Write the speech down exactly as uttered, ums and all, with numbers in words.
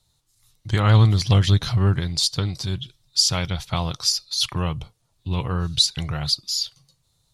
The island is largely covered in stunted Cydiphalax scrub, low herbs and grasses.